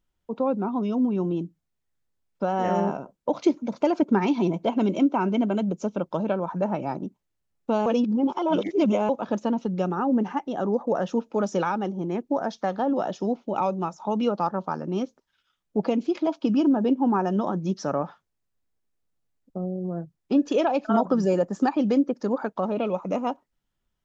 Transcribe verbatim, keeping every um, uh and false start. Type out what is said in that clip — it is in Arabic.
وتقعد معاهم يوم ويومين. اه. فاختي اختلفت معاها، يعني احنا من امتى عندنا بنات بتسافر القاهره لوحدها يعني؟ فوريني قالها الاختي اللي في اخر سنه في الجامعه، ومن حقي اروح واشوف فرص العمل هناك واشتغل واشوف واقعد مع اصحابي واتعرف على ناس. وكان في خلاف كبير ما بينهم على النقط دي بصراحه. اه. انت ايه رايك في موقف صعب. زي ده؟ تسمحي لبنتك تروح القاهره لوحدها